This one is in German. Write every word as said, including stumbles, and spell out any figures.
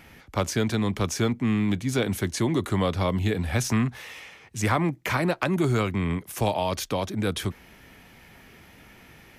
Patientinnen und Patienten mit dieser Infektion gekümmert haben, hier in Hessen. Sie haben keine Angehörigen vor Ort dort in der Türkei.